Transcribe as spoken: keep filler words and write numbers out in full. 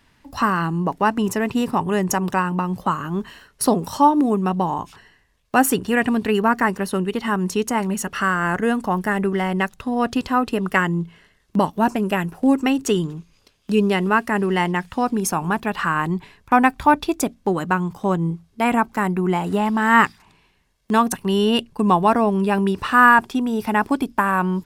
ความบอกว่ามีเจ้าหน้าที่ของเรือนจำกลางบางขวางส่งข้อมูลมาบอกว่าสิ่งที่รัฐมนตรีว่าการกระทรวงยุติธรรมชี้แจงในสภาเรื่องของการดูแลนักโทษที่เท่าเทียมกันบอกว่าเป็นการพูดไม่จริงยืนยันว่าการดูแลนักโทษมีสองมาตรฐานเพราะนักโทษที่เจ็บป่วยบางคนได้รับการดูแลแย่มากนอกจากนี้คุณหมอวรงค์ยังมีภาพที่มีคณะผู้ติดตาม